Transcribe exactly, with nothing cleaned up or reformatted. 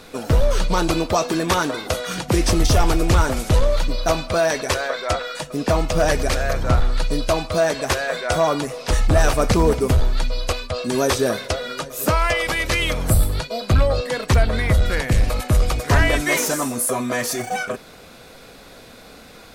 Mando no quarto lhe mando, bitch me chama no mano. Então pega, então pega, então pega, come, leva tudo no A G. Sai de News, o blocker da net. Quando a mexe, não só mexe.